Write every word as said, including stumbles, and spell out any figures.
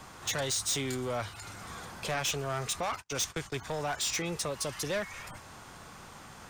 tries to uh, cache in the wrong spot. Just quickly pull that string till it's up to there.